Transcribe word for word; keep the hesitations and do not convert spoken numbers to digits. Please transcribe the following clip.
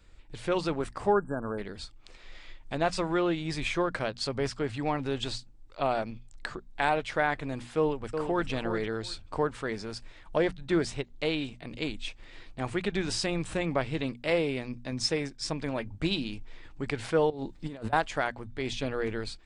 It fills it with chord generators. And that's a really easy shortcut. So basically, if you wanted to just um, add a track and then fill it with fill chord it with generators, chord, chord. chord phrases, all you have to do is hit A and H. Now, if we could do the same thing by hitting A and, and say something like B, we could fill you know that track with bass generators.